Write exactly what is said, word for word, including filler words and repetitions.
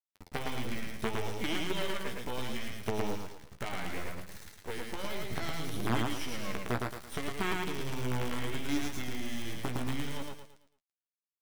poi vinto Igor e poi vinto Tiger e poi Hans Wilscher, soprattutto i registi come io